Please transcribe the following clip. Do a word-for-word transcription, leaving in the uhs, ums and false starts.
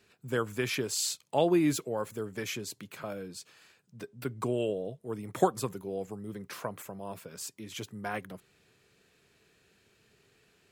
they're vicious always, or if they're vicious because the, the goal or the importance of the goal of removing Trump from office is just magnified.